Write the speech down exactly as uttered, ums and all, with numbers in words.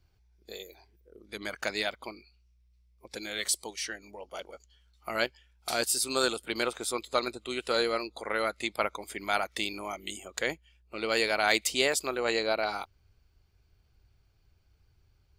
de, de mercadear con o tener exposure en World Wide Web. Alright, uh, este es uno de los primeros que son totalmente tuyos. Te va a llevar un correo a ti para confirmar a ti, no a mí, ok. No le va a llegar a I T S, no le va a llegar a